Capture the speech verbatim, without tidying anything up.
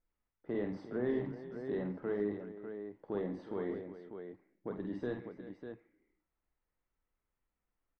Pay and spray, stay and pray, play and sway. What did you say? What did you say?